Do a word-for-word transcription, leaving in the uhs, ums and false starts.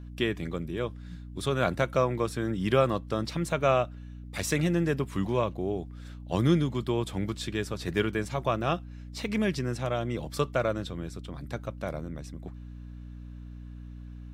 겪게 된 건데요. 우선은 안타까운 것은 이러한 어떤 참사가 발생했는데도 불구하고 어느 누구도 정부 측에서 제대로 된 사과나 책임을 지는 사람이 없었다라는 점에서 좀 안타깝다라는 말씀을 꼭